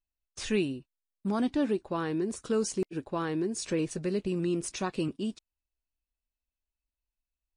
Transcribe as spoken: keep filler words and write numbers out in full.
three. Monitor requirements closely. Requirements traceability means tracking each